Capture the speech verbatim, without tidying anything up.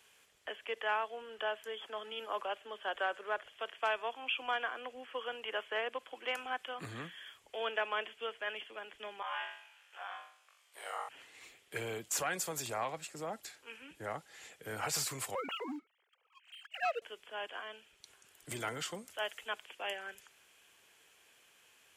Es geht darum, dass ich noch nie einen Orgasmus hatte. Also du hattest vor zwei Wochen schon mal eine Anruferin, die dasselbe Problem hatte. Mhm. Und da meintest du, das wäre nicht so ganz normal. Ja. Äh, zweiundzwanzig Jahre, habe ich gesagt. Mhm. Ja. Äh, hattest du einen Freund? Zurzeit einen. Wie lange schon? Seit knapp zwei Jahren.